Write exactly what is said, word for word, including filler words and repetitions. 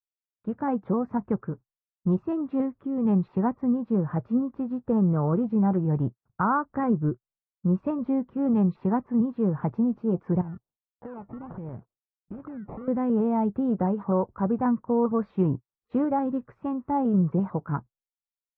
次回調査局。にせんじゅうきゅうねんしがつにじゅうはちにち時点のオリジナルより、アーカイブ。にせんじゅうきゅうねんしがつにじゅうはちにち閲覧。ユグン中大 エーアイティー 大砲、カビ団候補首位、中大陸戦隊員ゼホカ。